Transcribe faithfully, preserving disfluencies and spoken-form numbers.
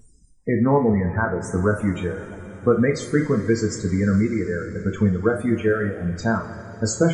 It normally inhabits the refuge area, but makes frequent visits to the intermediate area between the refuge area and the town, especially